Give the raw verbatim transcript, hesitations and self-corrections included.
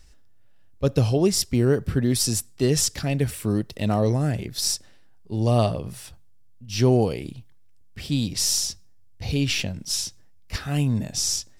But the Holy Spirit produces this kind of fruit in our lives: love, joy, peace, patience, kindness,